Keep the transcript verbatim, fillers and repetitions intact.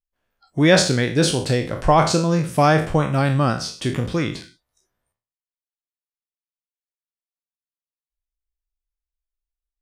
We estimate this will take approximately five point nine months to complete.